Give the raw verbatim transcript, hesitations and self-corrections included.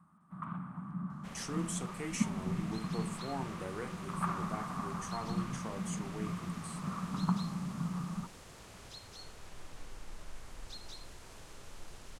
Troops occasionally would perform directly from the back of their traveling trucks or wagons.